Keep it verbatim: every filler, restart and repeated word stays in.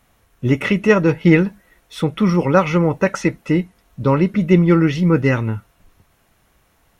Les critères de Hill sont toujours largement acceptés dans l'épidémiologie moderne.